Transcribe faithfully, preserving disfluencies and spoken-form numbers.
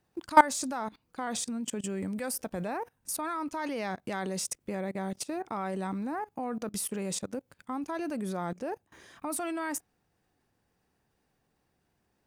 karşıda, karşının çocuğuyum, Göztepe'de. Sonra Antalya'ya yerleştik bir ara gerçi ailemle. Orada bir süre yaşadık. Antalya da güzeldi. Ama sonra üniversite